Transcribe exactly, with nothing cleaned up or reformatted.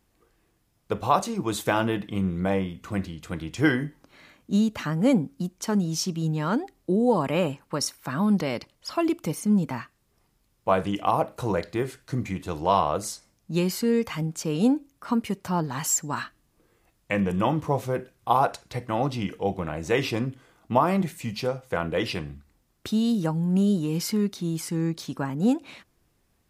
The party was founded in May twenty twenty-two. 이 당은 이천이십이 년 오월에 was founded, 설립됐습니다. By the art collective Computer Laws. 예술 단체인 Computer Laws와 and the non-profit art technology organization Mind Future Foundation. 비영리 예술 기술 기관인